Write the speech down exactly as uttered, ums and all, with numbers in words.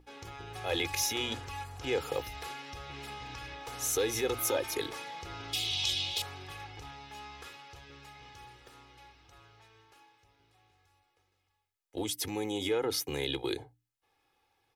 Алексей Пехов. Созерцатель. Пусть мы не яростные львы,